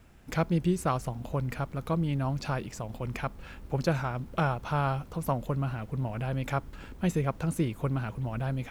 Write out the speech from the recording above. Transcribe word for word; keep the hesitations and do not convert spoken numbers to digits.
ครับมีพี่สาวสองคนครับแล้วก็มีน้องชายอีกสองคนครับผมจะหาพาทั้งสองคนมาหาคุณหมอได้ไหมครับไม่สิครับทั้งสี่คนมาหาคุณหมอได้ไหมครับ